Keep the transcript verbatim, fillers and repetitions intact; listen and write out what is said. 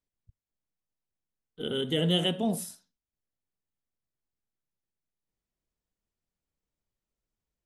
Euh, dernière réponse.